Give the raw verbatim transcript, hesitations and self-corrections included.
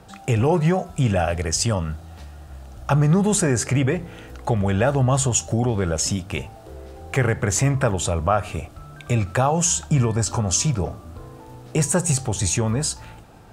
El odio y la agresión a menudo se describe como el lado más oscuro de la psique, que representa lo salvaje, el caos y lo desconocido. Estas disposiciones